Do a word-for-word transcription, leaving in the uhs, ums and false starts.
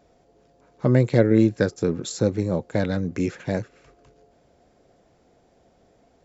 how many calories does a serving of Kai Lan Beef have